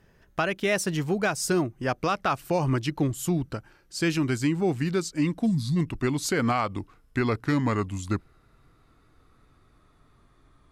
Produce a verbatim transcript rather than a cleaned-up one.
para que essa divulgação e a plataforma de consulta sejam desenvolvidas em conjunto pelo Senado, pela Câmara dos Deputados